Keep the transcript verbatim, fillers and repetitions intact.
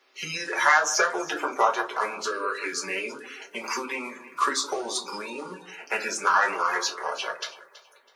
He has several different projects under his name, including Chris Cole's Gleam and his Nine Lives project.